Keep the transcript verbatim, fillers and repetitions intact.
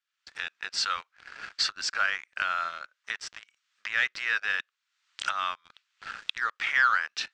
and and so so this guy, uh, it's the the idea that um, you're a parent